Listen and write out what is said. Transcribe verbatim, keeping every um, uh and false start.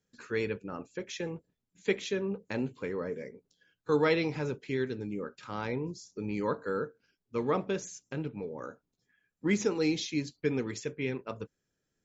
creative nonfiction, fiction, and playwriting. Her writing has appeared in the New York Times, the New Yorker, the Rumpus, and more. Recently, she's been the recipient of the